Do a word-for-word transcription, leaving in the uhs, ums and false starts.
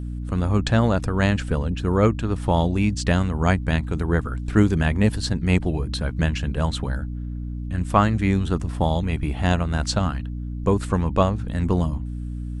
From the hotel at the ranch village, the road to the fall leads down the right bank of the river through the magnificent maple woods I've mentioned elsewhere, and fine views of the fall may be had on that side, both from above and below.